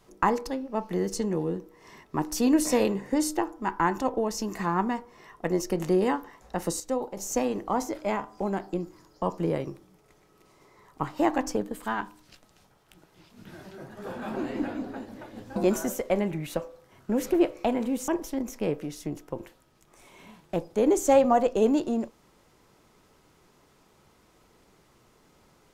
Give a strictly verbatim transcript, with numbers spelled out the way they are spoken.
aldrig var blevet til noget. Martinus-sagen høster med andre ord sin karma, og den skal lære at forstå, at sagen også er under en oplæring. Og her går tæppet fra Jensens analyser. Nu skal vi analysere åndsvidenskabeligt synspunkt. At denne sag måtte ende i en